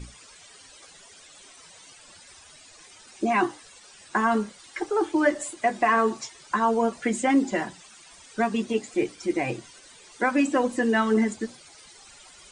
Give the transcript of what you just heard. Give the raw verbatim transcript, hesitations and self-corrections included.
Now, a um, couple of words about our presenter, Ravi Dixit, today. Ravi is also known as the